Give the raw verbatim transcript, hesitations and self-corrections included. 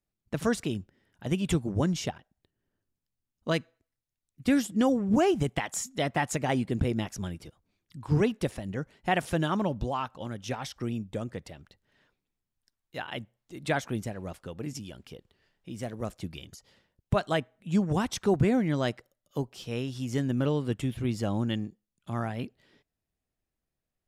The first game, I think he took one shot. Like, there's no way that that's, that that's a guy you can pay max money to. Great defender. Had a phenomenal block on a Josh Green dunk attempt. Yeah, I, Josh Green's had a rough go, but he's a young kid. He's had a rough two games. But, like, you watch Gobert and you're like, okay, he's in the middle of the two three zone, and all right.